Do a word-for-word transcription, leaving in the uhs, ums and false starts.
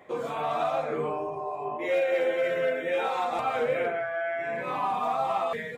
Saru